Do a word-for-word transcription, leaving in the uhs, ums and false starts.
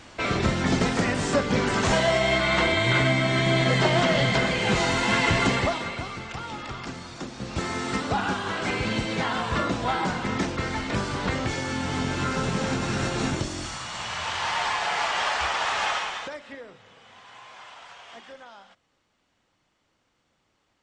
Thank you. And good night.